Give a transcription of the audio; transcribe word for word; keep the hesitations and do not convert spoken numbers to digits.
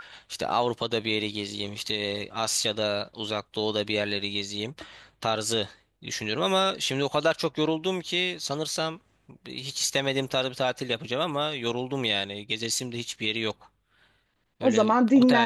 İşte Avrupa'da bir yeri gezeyim, işte Asya'da, Uzak Doğu'da bir yerleri gezeyim tarzı düşünüyorum ama şimdi o kadar çok yoruldum ki sanırsam hiç istemediğim tarz bir tatil yapacağım ama yoruldum yani. Gezesim de hiçbir yeri yok. O Öyle zaman o